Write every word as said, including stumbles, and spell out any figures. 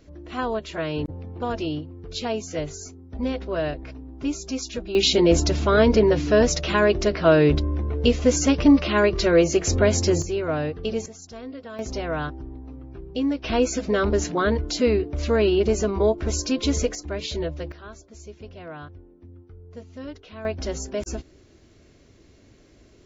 powertrain, body, chassis, network. This distribution is defined in the first character code. If the second character is expressed as zero, it is a standardized error. In the case of numbers one, two, three, it is a more prestigious expression of the car-specific error. The third character specifies